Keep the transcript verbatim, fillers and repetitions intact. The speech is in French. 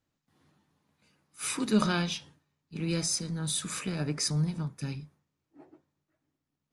Fou de rage, il lui assène un soufflet avec son éventail.